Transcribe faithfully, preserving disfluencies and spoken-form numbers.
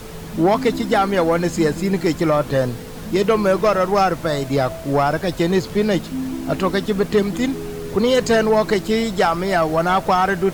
woke chi jam ya wone siasini ke chiloten yedo me goro war pe dia kwar ka chen spinach atoka chi betemtin kuni eten woke chi jam ya wona kwar du